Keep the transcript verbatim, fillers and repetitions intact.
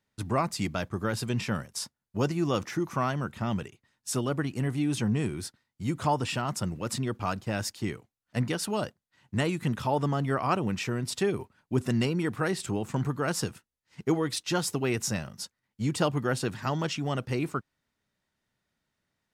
Is brought to you by Progressive Insurance. Whether you love true crime or comedy, celebrity interviews or news, you call the shots on what's in your podcast queue. And guess what? Now you can call them on your auto insurance too with the Name Your Price tool from Progressive. It works just the way it sounds. You tell Progressive how much you want to pay for